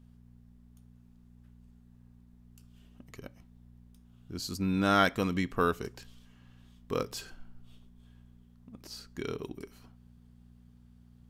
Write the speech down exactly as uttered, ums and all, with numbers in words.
Okay. This is not going to be perfect, but let's go with